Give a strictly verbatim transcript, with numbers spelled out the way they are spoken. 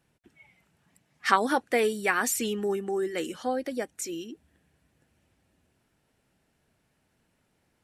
巧合地也是妹妹離開的日子